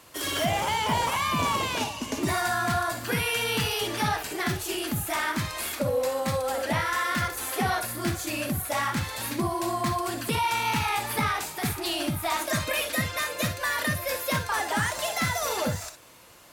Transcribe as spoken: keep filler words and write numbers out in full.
Новый год к нам мчится, скоро все случится. Сбудется, что снится, что придет нам Дед Мороз и всем подарки дадут.